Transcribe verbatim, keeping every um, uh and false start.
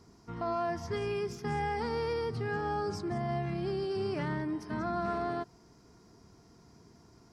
Parsley, sage, rosemary, and thyme.